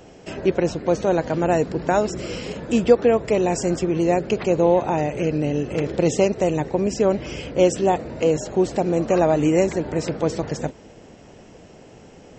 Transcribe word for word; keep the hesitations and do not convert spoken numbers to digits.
y presupuesto de la Cámara de Diputados, y yo creo que la sensibilidad que quedó uh, en el eh, presente en la comisión es la es justamente la validez del presupuesto que está.